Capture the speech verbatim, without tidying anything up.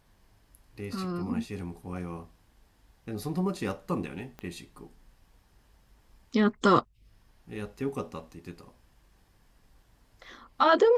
レーシックも アイシーエル も怖いわ。でもその友達やったんだよね、レーシックを。やった。やってよかったって言ってた。あ、で